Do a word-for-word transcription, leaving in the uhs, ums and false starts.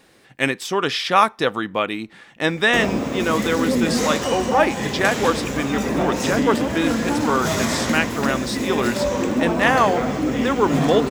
And it sort of shocked everybody. And then, you know, there was this like, oh, right, the Jaguars have been here before. The Jaguars have been in Pittsburgh and smacked around the Steelers. And now there were multiple